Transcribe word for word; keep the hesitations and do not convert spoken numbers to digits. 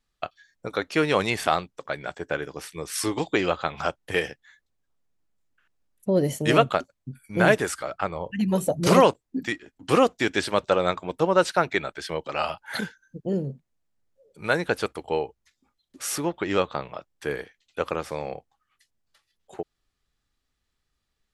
あ、なんか急にお兄さんとかになってたりとかするの、すごく違和感があって、そうですね。違和感うん。ないですか？あの、あります、ありブロっます。て、ブロって言ってしまったらなんかもう友達関係になってしまうから、うん。何かちょっとこう、すごく違和感があって、だからその、